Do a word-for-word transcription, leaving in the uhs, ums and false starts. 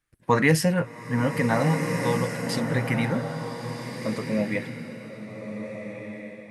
Podría ser, primero que nada, todo lo que siempre he querido, tanto como viajar.